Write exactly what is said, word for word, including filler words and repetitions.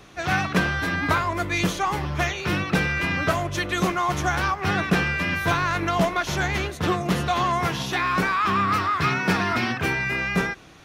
Bound to be some pain. Don't you do no traveling. Fly no machines. Tombstone shout out.